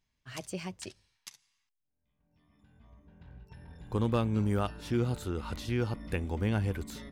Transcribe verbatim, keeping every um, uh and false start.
はちはち。この番組は周波数 はちじゅうはちてんごメガヘルツ